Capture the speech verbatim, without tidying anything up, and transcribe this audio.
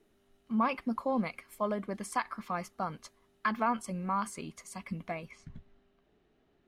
Mike McCormick followed with a sacrifice bunt, advancing Marcy to second base.